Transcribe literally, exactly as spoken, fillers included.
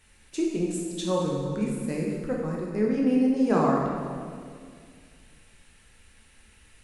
She thinks the children will be safe provided they remain in the yard.